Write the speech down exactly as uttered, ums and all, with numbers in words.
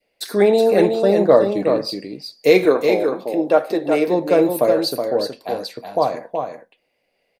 Screening and plane guard duties, Agerholm conducted naval gunfire support as required.